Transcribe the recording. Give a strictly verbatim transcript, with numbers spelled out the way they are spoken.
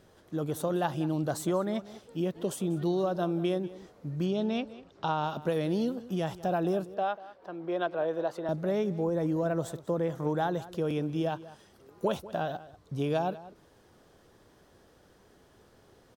lo que son las inundaciones, y esto sin duda también viene a prevenir y a estar alerta también a través de la SENAPRED y poder ayudar a los sectores rurales que hoy en día cuesta llegar